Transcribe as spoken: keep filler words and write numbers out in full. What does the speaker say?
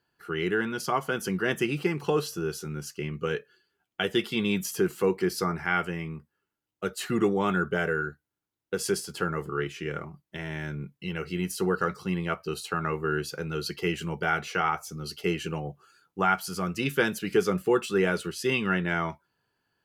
creator in this offense. And granted, he came close to this in this game, but I think he needs to focus on having a two to one or better assist to turnover ratio. And, you know, he needs to work on cleaning up those turnovers and those occasional bad shots and those occasional lapses on defense, because unfortunately, as we're seeing right now,